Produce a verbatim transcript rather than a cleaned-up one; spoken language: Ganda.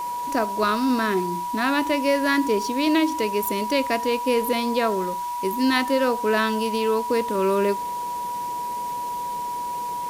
taggwamu maanyi n'abategeeza nti ekibiina kitegese enteekateeka ez'enjawulo ezinaatera okulangirirwa okwetooloola